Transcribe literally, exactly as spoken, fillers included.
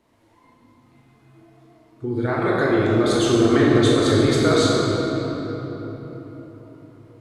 Podrà requerir l'assessorament d'especialistes?